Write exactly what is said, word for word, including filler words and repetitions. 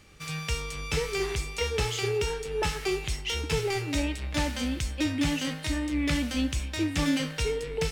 Demain, demain je me marie, je ne te l'avais pas dit, eh bien je te le dis, il vaut mieux que tu le